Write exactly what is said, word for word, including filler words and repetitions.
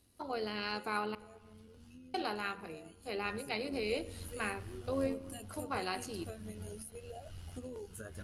xong rồi là vào làm, biết là làm phải phải làm những cái như thế, mà tôi không phải là chỉ